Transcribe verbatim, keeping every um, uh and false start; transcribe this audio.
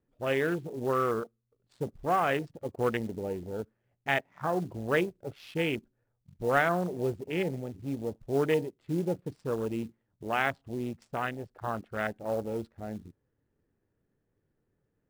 Players were surprised, according to Glazer, at how great a shape Brown was in when he reported to the facility last week, signed his contract, all those kinds of